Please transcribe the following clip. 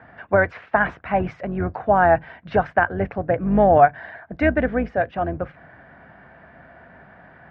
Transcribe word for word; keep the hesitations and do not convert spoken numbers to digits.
where it's fast-paced and you require just that little bit more. I'll do a bit of research on him before.